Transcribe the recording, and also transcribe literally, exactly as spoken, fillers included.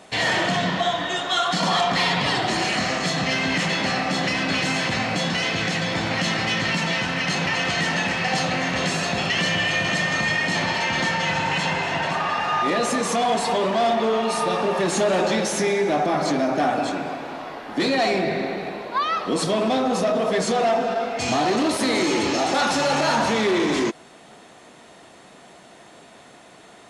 E esses são os formandos da professora Dixie na parte da tarde. Vem aí, os formandos da professora Mariluce na parte da tarde.